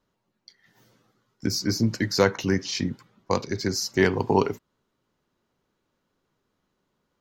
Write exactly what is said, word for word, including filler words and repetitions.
This isn't exactly cheap, but it is scalable if